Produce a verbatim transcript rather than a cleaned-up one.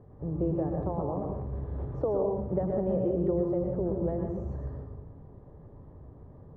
data at all. So definitely those improvements